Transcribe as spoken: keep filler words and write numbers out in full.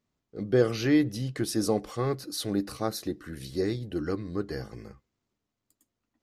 Berger dit que ces empreintes sont les traces les plus vieilles de l'homme moderne.